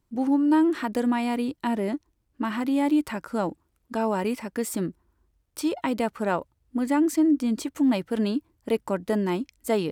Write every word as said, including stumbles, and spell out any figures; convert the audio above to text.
बुहुमनां, हादोरमायारि आरो माहारियारि थाखोआव गावारि थाखोसिम थि आयदाफोराव मोजांसिन दिन्थिफुंनायफोरनि रेकर्ड दोन्नाय जायो।